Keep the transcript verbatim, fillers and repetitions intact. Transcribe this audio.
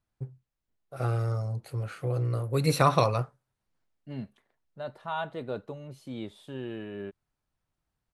嗯，怎么说呢？我已经想好了。嗯，那它这个东西是